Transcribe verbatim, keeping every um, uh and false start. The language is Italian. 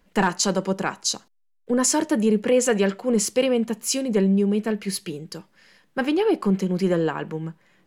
traccia dopo traccia. Una sorta di ripresa di alcune sperimentazioni del new metal più spinto. Ma veniamo ai contenuti dell'album.